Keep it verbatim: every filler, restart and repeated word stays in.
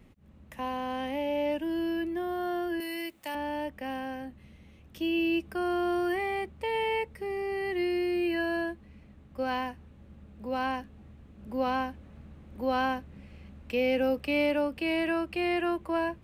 カエルの歌が聞こえてくるよ。グワグワグワグワゲロゲロゲロゲログワ。